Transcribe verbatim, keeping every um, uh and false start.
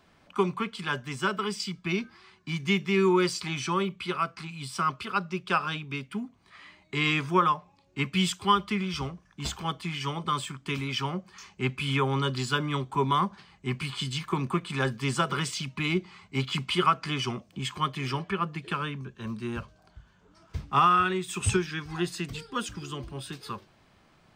comme quoi qu'il a des adresses I P, il D DOS les gens, il pirate, les... c'est un pirate des Caraïbes et tout. Et voilà. Et puis il se croit intelligent. Il se croit intelligent d'insulter les gens. Et puis on a des amis en commun. Et puis qui dit comme quoi qu'il a des adresses I P et qui pirate les gens. Il se croit intelligent, pirate des Caraïbes, M D R. Allez, sur ce, je vais vous laisser. Dites-moi ce que vous en pensez de ça.